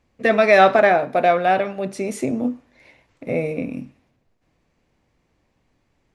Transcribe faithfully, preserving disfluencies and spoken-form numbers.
Tema que da para, para hablar muchísimo. Eh,